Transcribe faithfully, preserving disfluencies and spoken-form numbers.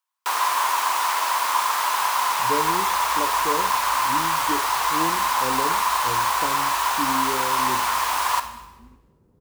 Bernice Fletcher, Lee Geck Hoon Ellen, and Tan Swie Lin.